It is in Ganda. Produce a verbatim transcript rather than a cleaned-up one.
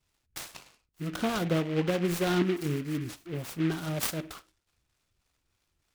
nkaaga bw'ogabizaamu ebiri ofuna asatu.